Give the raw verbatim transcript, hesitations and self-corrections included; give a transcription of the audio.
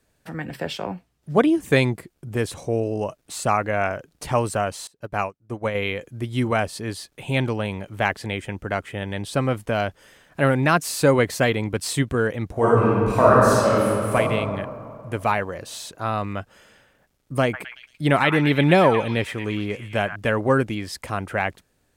government official. What do you think this whole saga tells us about the way the U S is handling vaccination production and some of the, I don't know, not so exciting, but super important parts of fighting the virus? Um, like, you know, I didn't even know initially that there were these contract